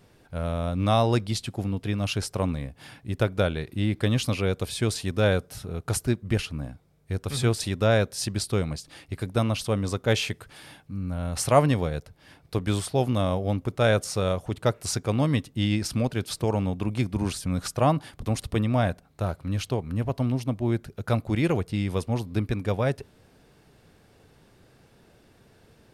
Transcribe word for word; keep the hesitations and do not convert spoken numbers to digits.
на логистику внутри нашей страны и так далее. И, конечно же, это все съедает косты бешеные. Это mm-hmm. все съедает себестоимость. И когда наш с вами заказчик сравнивает, то, безусловно, он пытается хоть как-то сэкономить и смотрит в сторону других дружественных стран, потому что понимает, так, мне что, мне потом нужно будет конкурировать и, возможно, демпинговать